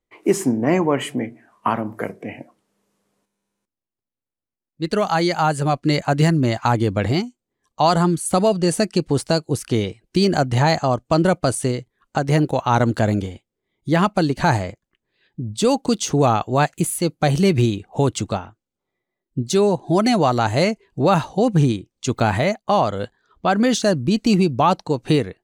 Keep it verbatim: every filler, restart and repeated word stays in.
इस नए वर्ष में आरंभ करते हैं। मित्रों, आइए आज हम अपने अध्ययन में आगे बढ़ें और हम सबोपदेशक की पुस्तक उसके तीन अध्याय और पंद्रह पद से अध्ययन को आरंभ करेंगे। यहाँ पर लिखा है, जो कुछ हुआ वह इससे पहले भी हो चुका, जो होने वाला है वह हो भी चुका है, और परमेश्वर बीती हुई बात को फिर